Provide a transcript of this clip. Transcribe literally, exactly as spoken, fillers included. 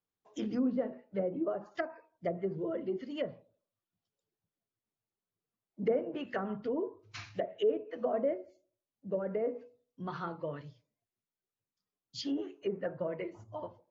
illusion where you are stuck that this world is real. Then we come to the eighth goddess, goddess Mahagauri. She is the goddess of